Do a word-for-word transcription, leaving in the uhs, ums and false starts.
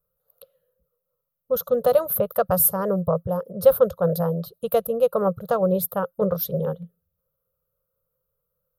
Us contaré un fet que passà en un poble, ja fa uns quants anys, i que tingué com a protagonista un rossinyol.